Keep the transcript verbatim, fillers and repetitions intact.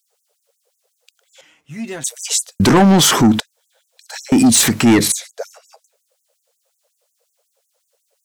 Judas wist drommels goed dat hij iets verkeerds gedaan had.